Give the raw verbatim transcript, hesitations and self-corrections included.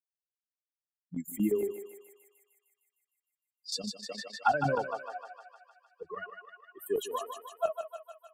You feel something. I don't know about the ground. It feels right.